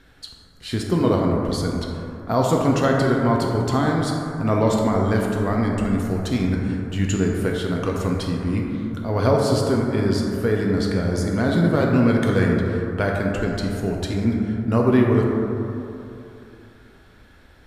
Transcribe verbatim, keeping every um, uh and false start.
She's still not one hundred percent. I also contracted it multiple times, and I lost my left lung in twenty fourteen due to the infection I got from T B. Our health system is failing us, guys. Imagine if I had no medical aid back in twenty fourteen. Nobody would have